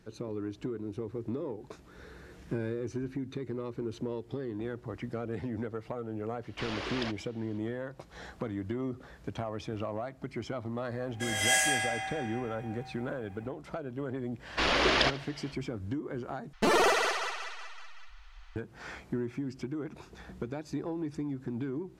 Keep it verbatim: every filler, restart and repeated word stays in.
That's all there is to it, and so forth. No. Uh, it's as if you'd taken off in a small plane in the airport. You got in, you've never flown in your life, you turn the key and you're suddenly in the air. What do you do? The tower says, all right, put yourself in my hands, do exactly as I tell you and I can get you landed. But don't try to do anything, don't fix it yourself. Do as I You refuse to do it, but that's the only thing you can do.